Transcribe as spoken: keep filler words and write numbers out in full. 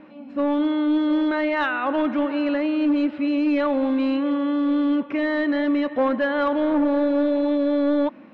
ثم يعرج إليه في يوم كان مقداره